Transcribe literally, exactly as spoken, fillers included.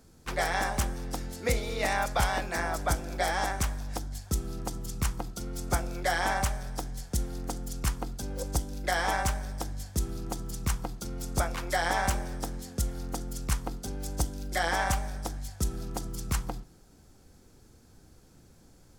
Mia bana bangga, bangga, bangga, bangga, bangga.